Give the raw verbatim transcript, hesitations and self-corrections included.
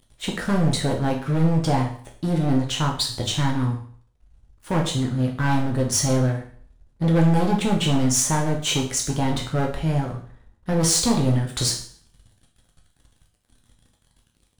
She clung to it like grim death, even in the chops of the channel. Fortunately, I am a good sailor, and when Lady Georgina's sallow cheeks began to grow pale, I was steady enough to...